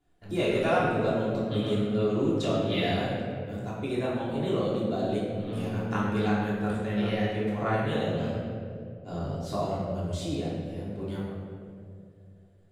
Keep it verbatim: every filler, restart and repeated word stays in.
Iya, kita kan bukan untuk Mhm. bikin lelucon ya, eee, tapi kita mau ini loh di balik ya Mhm. kan tampilan entertainer Iya. dari Kimora ini adalah, eee, seorang manusia yang punya